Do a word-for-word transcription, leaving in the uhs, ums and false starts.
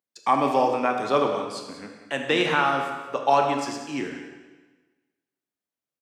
I'm involved in that. There's other ones. Mm-hmm. And they have the audience's ear.